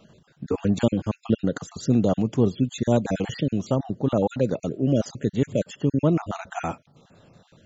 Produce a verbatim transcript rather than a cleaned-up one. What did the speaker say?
domin jan hankulan nakasassun da mutuwar zuciya da rashin samun kulawa daga al'umma suka jefa cikin wannan harka.